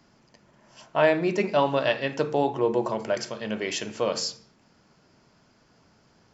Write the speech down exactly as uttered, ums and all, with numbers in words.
I am meeting Elmer at Interpol Global Complex for Innovation first